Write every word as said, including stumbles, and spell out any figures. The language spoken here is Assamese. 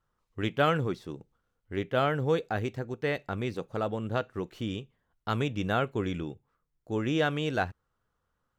ৰিটাৰ্ণ হৈছোঁ ৰিটাৰ্ণ হৈ আহি থাকোতে আমি জখলাবন্ধাত ৰখি আমি ডিনাৰ কৰিলোঁ কৰি আমি লাহে